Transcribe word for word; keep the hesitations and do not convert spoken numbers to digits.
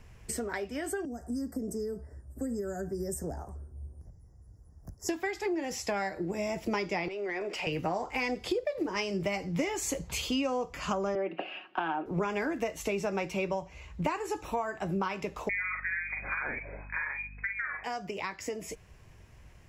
Some ideas on what you can do for your R V as well. So first I'm going to start with my dining room table, and keep in mind that this teal colored uh, runner that stays on my table, that is a part of my decor of the accents